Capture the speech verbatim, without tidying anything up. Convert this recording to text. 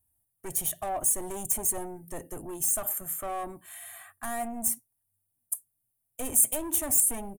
British arts elitism that, that we suffer from. And it's interesting